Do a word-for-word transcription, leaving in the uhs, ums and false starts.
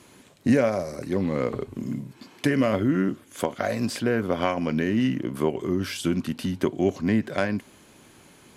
Ja, Junge, Thema Hü, Vereinslewe, Harmonie, wo euch sind die Titel auch nicht ein.